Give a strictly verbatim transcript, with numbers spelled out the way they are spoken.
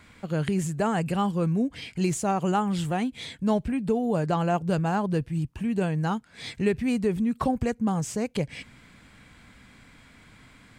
Résidant à Grand Remous, les sœurs Langevin n'ont plus d'eau dans leur demeure depuis plus d'un an. Le puits est devenu complètement sec.